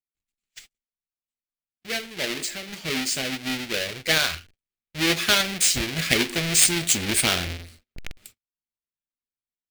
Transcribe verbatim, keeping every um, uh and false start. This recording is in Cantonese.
因母親去世要養家，要慳錢喺公司煮飯